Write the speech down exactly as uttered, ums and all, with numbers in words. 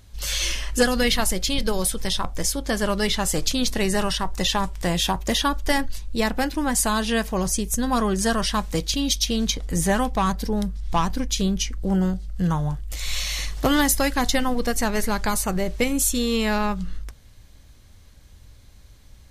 zero doi șase cinci două zero zero șapte zero zero, zero doi șase cinci trei zero șapte șapte șapte șapte, iar pentru mesaje folosiți numărul zero șapte cinci cinci zero patru patru cinci unu nouă. Domnule Stoica, ce noutăți aveți la Casa de Pensii?